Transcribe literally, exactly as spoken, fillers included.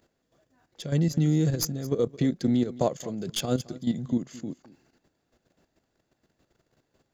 Chinese New Year has never appealed to me apart from the chance to eat good food